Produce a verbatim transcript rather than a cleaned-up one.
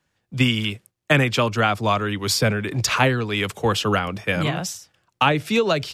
the N H L draft lottery was centered entirely, of course, around him. Yes. I feel like